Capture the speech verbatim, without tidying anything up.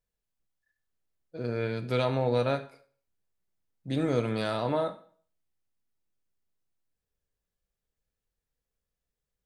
Ee, drama olarak bilmiyorum ya ama